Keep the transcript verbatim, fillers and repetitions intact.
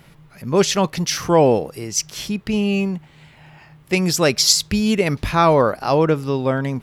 Emotional control is keeping things like speed and power out of the learning